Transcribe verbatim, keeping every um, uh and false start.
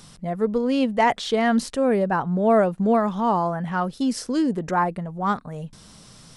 Never believed that sham story about More of More Hall and how he slew the Dragon of Wantley.